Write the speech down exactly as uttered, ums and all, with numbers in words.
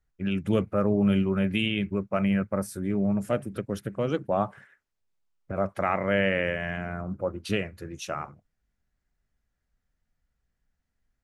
il due per uno il lunedì, due panini al prezzo di uno, fai tutte queste cose qua per attrarre un po' di gente, diciamo.